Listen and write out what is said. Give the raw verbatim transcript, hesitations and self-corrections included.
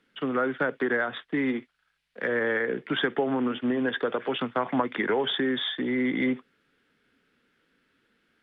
Δηλαδή θα επηρεαστεί ε, τους επόμενους μήνες κατά πόσον θα έχουμε ακυρώσεις ή, ή